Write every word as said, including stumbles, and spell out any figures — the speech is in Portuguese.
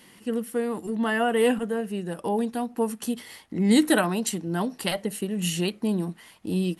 Aquilo foi o maior erro da vida. Ou então o povo que literalmente não quer ter filho de jeito nenhum. E